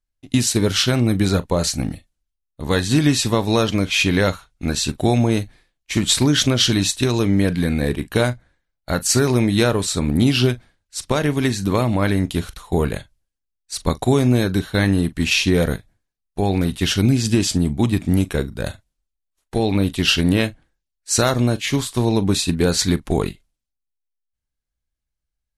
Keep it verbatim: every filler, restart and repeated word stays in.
и совершенно безопасными. Возились во влажных щелях насекомые, чуть слышно шелестела медленная река, а целым ярусом ниже спаривались два маленьких тхоля. Спокойное дыхание пещеры, полной тишины здесь не будет никогда. В полной тишине Сарна чувствовала бы себя слепой.